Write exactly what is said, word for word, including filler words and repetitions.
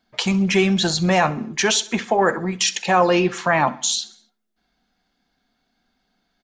King James's men just before it reached Calais, France.